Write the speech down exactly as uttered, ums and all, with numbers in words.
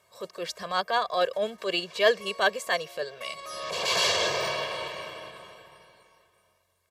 खुदकुश धमाका और ओम पुरी जल्द ही पाकिस्तानी फिल्म में।